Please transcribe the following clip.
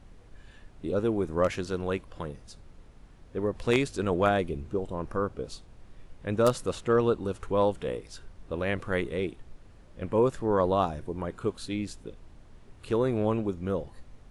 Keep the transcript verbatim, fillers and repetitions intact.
the other with rushes and lake plants. They were placed in a wagon built on purpose, and thus the sterlet lived twelve days, the lamprey eight, and both were alive when my cook seized them, killing one with milk,